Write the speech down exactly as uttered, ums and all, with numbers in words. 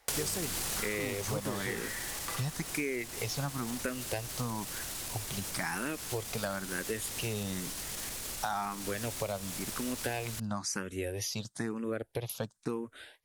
¿Qué sé? Eh, bueno, eh, fíjate que es una pregunta un tanto complicada porque la verdad es que, ah, bueno, para vivir como tal no sabría decirte un lugar perfecto